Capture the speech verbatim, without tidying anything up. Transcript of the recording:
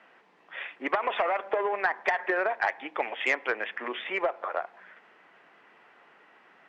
Y vamos a dar toda una cátedra aquí, como siempre, en exclusiva para